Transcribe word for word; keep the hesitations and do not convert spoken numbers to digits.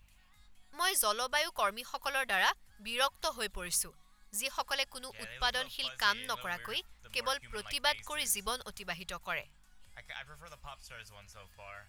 মই জলবায়ু কৰ্মীসকলৰ দ্বাৰা বিৰক্ত হৈ পৰিছো যিসকলে কোনো উৎপাদনশীল কাম নকৰাকৈ কেৱল প্ৰতিবাদ কৰি জীৱন অতিবাহিত কৰে।